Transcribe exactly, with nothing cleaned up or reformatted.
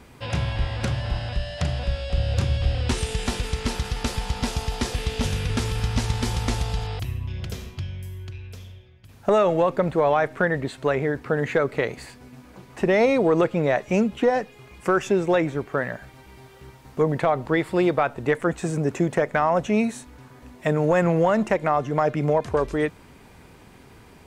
Hello and welcome to our live printer display here at Printer Showcase. Today we're looking at inkjet versus laser printer. We're going to talk briefly about the differences in the two technologies and when one technology might be more appropriate.